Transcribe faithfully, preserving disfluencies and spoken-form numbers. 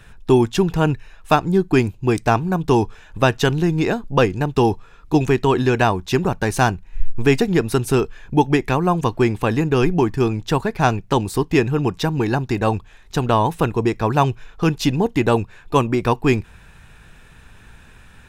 tù chung thân, Phạm Như Quỳnh mười tám năm tù và Trần Lê Nghĩa bảy năm tù, cùng về tội lừa đảo chiếm đoạt tài sản. Về trách nhiệm dân sự, buộc bị cáo Long và Quỳnh phải liên đới bồi thường cho khách hàng tổng số tiền hơn một trăm mười lăm tỷ đồng, trong đó phần của bị cáo Long hơn chín mươi mốt tỷ đồng, còn bị cáo Quỳnh